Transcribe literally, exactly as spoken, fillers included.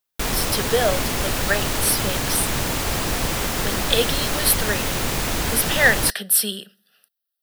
to build the Great Sphinx. When Iggy was three, his parents could see